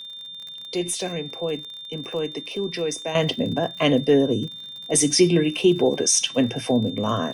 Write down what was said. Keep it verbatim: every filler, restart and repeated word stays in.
Dead Star employed, employed the Killjoys band member Anna Burley as auxiliary keyboardist when performing live.